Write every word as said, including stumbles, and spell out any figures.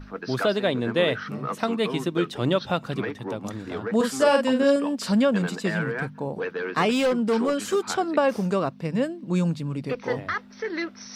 모사드가 있는데 상대 기습을 전혀 파악하지 못했다고 합니다. 모사드는 전혀 눈치채지 못했고 아이언돔은 수천 발 공격 앞에는 무용지물이 됐고